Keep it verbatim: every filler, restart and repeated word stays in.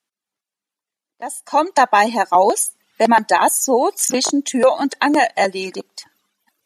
Das kommt dabei heraus, wenn man das so zwischen Tür und Angel erledigt.